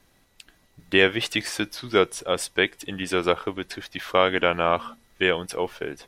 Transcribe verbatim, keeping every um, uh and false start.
Der wichtigste Zusatzaspekt in dieser Sache betrifft die Frage danach, wer uns auffällt.